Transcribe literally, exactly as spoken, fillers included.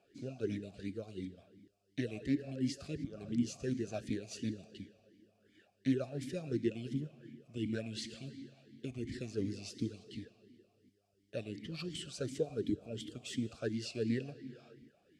monde de la Nouvelle-Galles. Elle est administrée par le ministère des Affaires civiles. Elle renferme des livres, des manuscrits et des trésors historiques. Elle est toujours sous sa forme de construction traditionnelle